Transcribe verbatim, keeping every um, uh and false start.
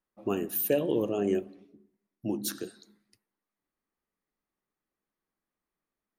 Mei in fel oranje mûtske.